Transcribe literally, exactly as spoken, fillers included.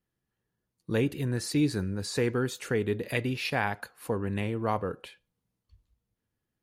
Late in the season the Sabres traded Eddie Shack for Rene Robert.